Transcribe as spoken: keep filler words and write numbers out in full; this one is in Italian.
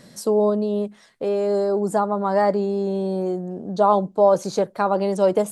canzoni, e usava magari già un po', si cercava, che ne so, i testi